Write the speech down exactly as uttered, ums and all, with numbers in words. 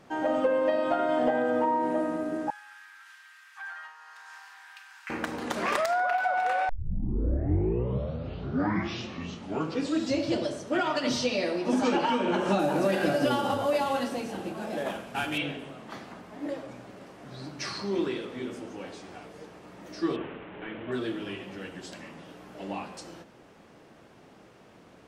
It's ridiculous. We're all going to share. We decided. Oh, good, good. I like that. Oh, we all want to say something. Go ahead. Yeah, I mean, truly a beautiful voice you have. Truly. I really, really enjoyed your singing. A lot.